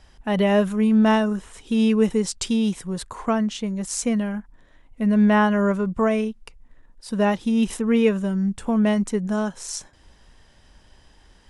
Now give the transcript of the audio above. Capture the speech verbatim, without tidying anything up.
At every mouth he with his teeth was crunching a sinner in the manner of a brake, so that he three of them tormented thus.